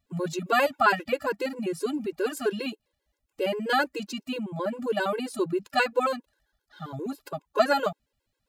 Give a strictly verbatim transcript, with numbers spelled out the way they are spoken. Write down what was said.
म्हजी बायल पार्टेखातीर न्हेंसून भितर सरली तेन्ना तिची ती मनभुलावणी सोबितकाय पळोवन हांवूंच थक्क जालों.